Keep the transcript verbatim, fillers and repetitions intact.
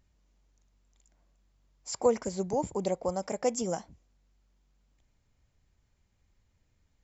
сколько зубов у дракона крокодила